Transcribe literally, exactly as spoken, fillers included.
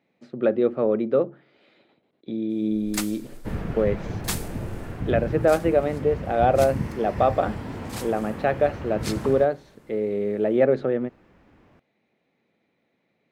su platillo favorito. Y pues la receta básicamente es agarras la papa, la machacas, la trituras, eh, la hierves obviamente